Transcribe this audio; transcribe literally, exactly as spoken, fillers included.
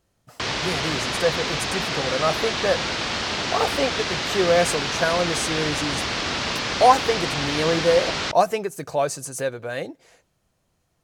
Yeah, it is. It's definitely it's difficult, and I think that I think that the Q S or the Challenger Series is. I think it's nearly there. I think it's the closest it's ever been.